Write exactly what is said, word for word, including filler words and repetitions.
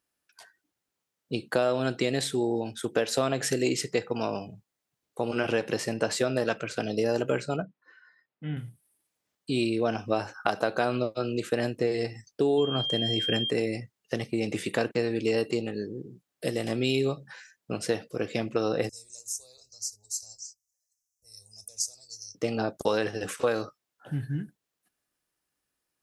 Y cada uno tiene su, su persona, que se le dice que es como, como una representación de la personalidad de la persona. Mm, Y bueno, vas atacando en diferentes turnos, tenés diferentes, tenés que identificar qué debilidad tiene el, el enemigo. Entonces, por ejemplo, es débil al fuego, entonces usas eh, una persona que tenga poderes de fuego. ujú.